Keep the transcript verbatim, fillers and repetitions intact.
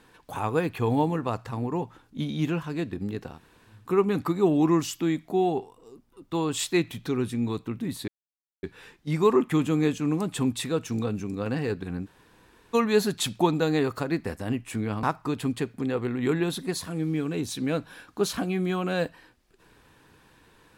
과거의 경험을 바탕으로 이 일을 하게 됩니다. 그러면 그게 옳을 수도 있고 또 시대에 뒤떨어진 것들도 있어요. 이거를 교정해 주는 건 정치가 중간중간에 해야 되는. 그걸 위해서 집권당의 역할이 대단히 중요한. 각 그 정책 분야별로 열여섯 개 상임위원회 있으면 그 상임위원회